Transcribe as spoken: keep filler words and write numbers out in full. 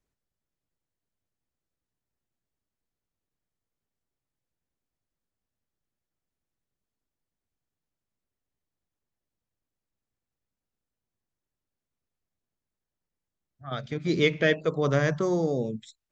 हाँ, क्योंकि एक टाइप का पौधा है तो